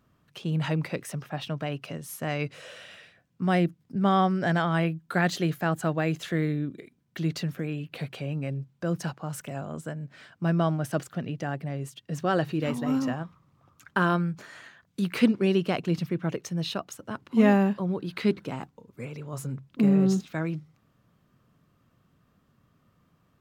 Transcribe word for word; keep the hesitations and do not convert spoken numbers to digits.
keen home cooks and professional bakers. So my mum and I gradually felt our way through gluten-free cooking and built up our skills. And my mum was subsequently diagnosed as well a few days oh, wow. later. Um, you couldn't really get gluten-free products in the shops at that point. Yeah. And what you could get really wasn't good. Mm. Very